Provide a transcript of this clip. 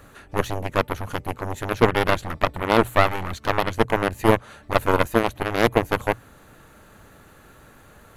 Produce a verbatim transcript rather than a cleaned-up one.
Los sindicatos U G T y Comisiones Obreras, la patronal FADE, las cámaras de comercio, la Federación Asturiana de Concejos